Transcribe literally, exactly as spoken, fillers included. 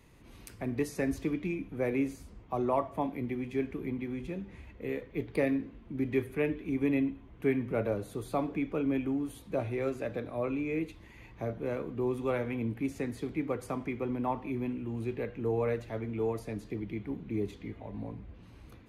And this sensitivity varies a lot from individual to individual. It can be different even in twin brothers. So some people may lose the hairs at an early age, have uh, those who are having increased sensitivity, but some people may not even lose it at lower age, having lower sensitivity to D H T hormone.